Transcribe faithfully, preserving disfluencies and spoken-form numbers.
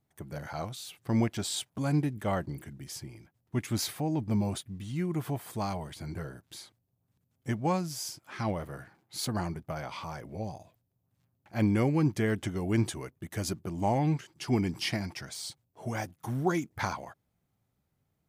of their house, from which a splendid garden could be seen, which was full of the most beautiful flowers and herbs. It was, however, surrounded by a high wall, and no one dared to go into it because it belonged to an enchantress who had great power.